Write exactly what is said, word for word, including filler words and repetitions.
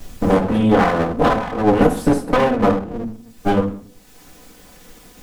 مبنية على البحر ونفس ستايل مكتوب